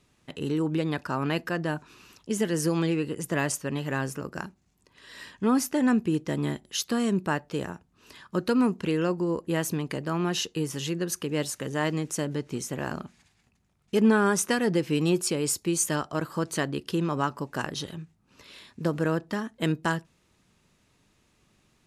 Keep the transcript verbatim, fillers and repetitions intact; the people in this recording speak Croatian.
i ljubljenja kao nekada iz razumljivih zdravstvenih razloga. No ostaje nam pitanje što je empatija? O tome u prilogu Jasminke Domaš iz židovske vjerske zajednice Bet Israel. Jedna stara definicija iz spisa Orhot Tzadikim ovako kaže: dobrota, empat,